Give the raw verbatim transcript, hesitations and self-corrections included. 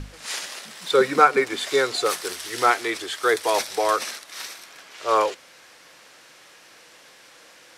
So you might need to skin something. You might need to scrape off bark. Uh,